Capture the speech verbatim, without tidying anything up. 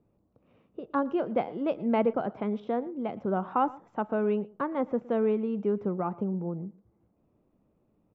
He argued that late medical attention led to the horse suffering unnecessarily due to rotting wound